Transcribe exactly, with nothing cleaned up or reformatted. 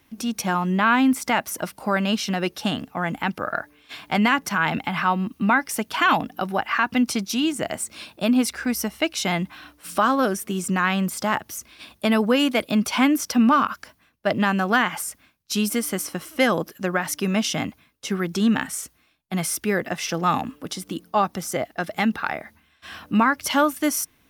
detail nine steps of coronation of a king or an emperor, and that time and how Mark's account of what happened to Jesus in his crucifixion follows these nine steps in a way that intends to mock, but nonetheless, Jesus has fulfilled the rescue mission to redeem us in a spirit of shalom, which is the opposite of empire. Mark tells this